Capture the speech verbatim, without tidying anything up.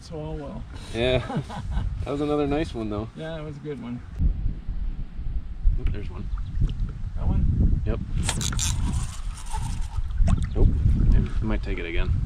So all well. Yeah, that was another nice one though. Yeah, it was a good one. Oh, there's one. That one? Yep. Nope. I might take it again.